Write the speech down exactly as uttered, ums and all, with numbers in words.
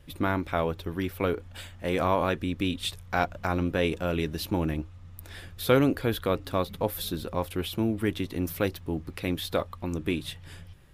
used manpower to refloat a R I B beached at Allen Bay earlier this morning. Solent Coast Guard tasked officers after a small rigid inflatable became stuck on the beach